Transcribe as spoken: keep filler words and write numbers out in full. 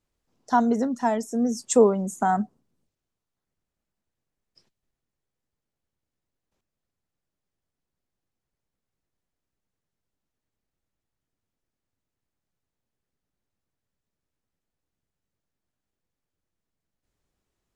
Tam bizim tersimiz çoğu insan.